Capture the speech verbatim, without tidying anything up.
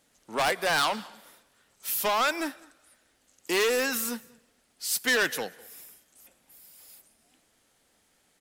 Write down, fun is spiritual.